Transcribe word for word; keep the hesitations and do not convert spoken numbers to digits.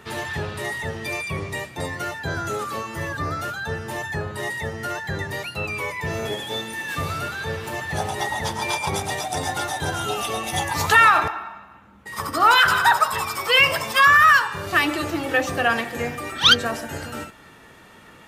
Thank you thing brush कराने के लिए, जा सकते हो।